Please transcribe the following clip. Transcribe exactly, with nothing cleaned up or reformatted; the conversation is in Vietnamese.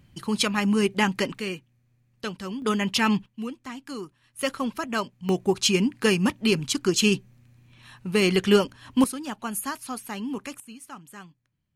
không hai không đang cận kề. Tổng thống Donald Trump muốn tái cử sẽ không phát động một cuộc chiến gây mất điểm trước cử tri. Về lực lượng, một số nhà quan sát so sánh một cách dí dỏm rằng